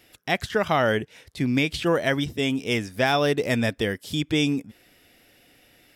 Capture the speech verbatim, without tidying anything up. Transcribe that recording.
extra hard to make sure everything is valid and that they're keeping